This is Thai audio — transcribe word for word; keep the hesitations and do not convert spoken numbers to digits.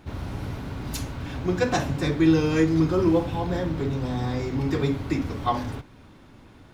มึงก็ตัดสินใจไปเลยมึงก็รู้ว่าพ่อแม่มึงเป็นยังไงมึงจะไปติดกับความ